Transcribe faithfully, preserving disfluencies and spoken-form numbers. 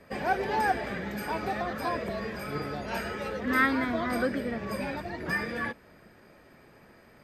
नाही नाही बघ तिकडे